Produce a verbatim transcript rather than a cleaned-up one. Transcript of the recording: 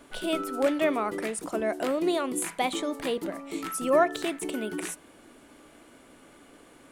Kids Wonder Markers colour only on special paper, so your kids can ex-